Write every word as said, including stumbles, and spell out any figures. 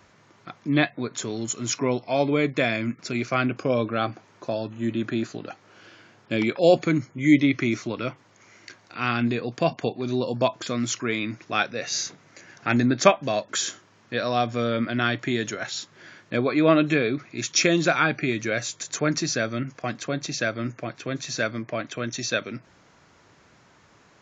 Network Tools and scroll all the way down till you find a program called U D P Floodr. Now you open U D P Floodr and it'll pop up with a little box on the screen like this, and in the top box it'll have um, an I P address. Now what you want to do is change that I P address to twenty-seven dot twenty-seven dot twenty-seven dot twenty-seven.